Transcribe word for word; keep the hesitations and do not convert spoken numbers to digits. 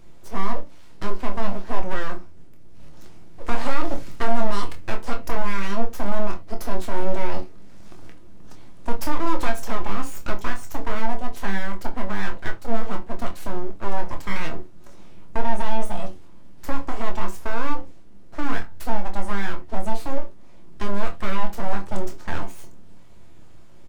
head and prevent hood loss. The head and the neck are kept aligned to limit potential injury. The total adjuster vest adjusts to go with your trial to provide optimal head protection all of the time. It is easy. Flip the headdress forward, pull up to the desired position, and let go to lock into place.